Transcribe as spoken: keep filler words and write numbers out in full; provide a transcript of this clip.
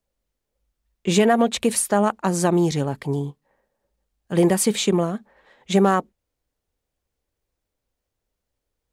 Žena mlčky vstala a zamířila k ní. Linda si všimla, že má